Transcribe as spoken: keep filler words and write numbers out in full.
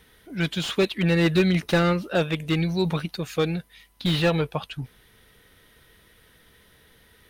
Je te souhaite une année deux mille quinze avec des nouveaux brittophones qui germent partout.